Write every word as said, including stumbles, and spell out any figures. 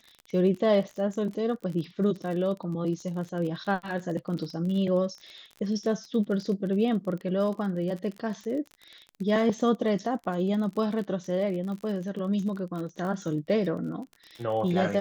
Si ahorita estás soltero, pues disfrútalo, como dices, vas a viajar, sales con tus amigos, eso está súper, súper bien, porque luego cuando ya te cases, ya es otra etapa y ya no puedes retroceder, ya no puedes hacer lo mismo que cuando estabas soltero, ¿no? No, Y ya claro, te